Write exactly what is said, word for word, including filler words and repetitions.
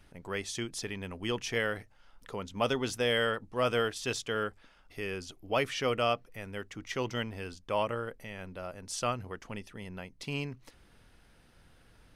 in a gray suit sitting in a wheelchair. Cohen's mother was there, brother, sister. His wife showed up, and their two children, his daughter and uh, and son, who are twenty-three and nineteen.